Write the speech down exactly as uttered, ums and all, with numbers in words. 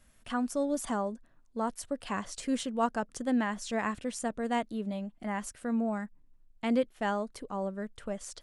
Council was held, lots were cast who should walk up to the master after supper that evening and ask for more, and it fell to Oliver Twist.